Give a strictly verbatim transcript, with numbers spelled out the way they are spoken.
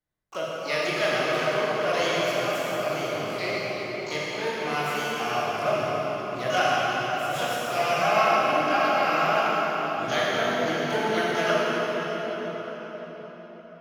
सप्तत्यधिकनवशतोत्तरैकसहस्रतमे वर्षे एप्रिल् मासे आरब्धं, यदा सशस्त्राः पण्डाताः लण्डन् युद्धमण्डलं